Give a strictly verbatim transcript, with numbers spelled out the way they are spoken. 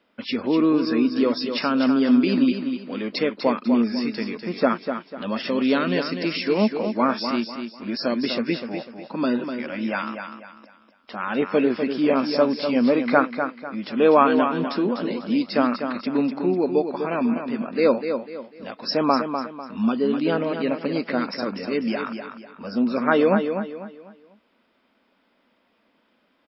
Nchi huru zaidi ya wasichana mia mbili waliotekwa miezi sita iliyopita, na mashauriano ya sitisho kwa uasi uliosababisha vifo kwa maelfu ya raia. Taarifa iliyofikia Sauti ya Amerika ilitolewa na mtu anayejiita katibu mkuu wa Boko Haram mapema leo na kusema majadiliano yanafanyika Saudi Arabia. Mazungumzo hayo